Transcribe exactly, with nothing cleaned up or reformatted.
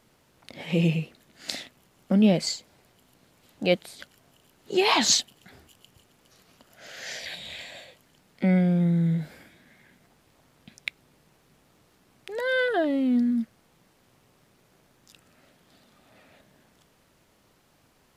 Und jetzt. Jetzt. Yes! Mm. Nein.